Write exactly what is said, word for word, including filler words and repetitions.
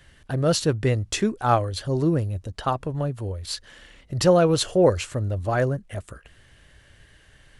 I must have been two hours hallooing at the top of my voice until I was hoarse from the violent effort.